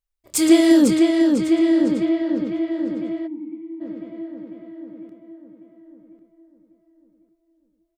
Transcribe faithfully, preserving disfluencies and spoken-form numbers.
do do do do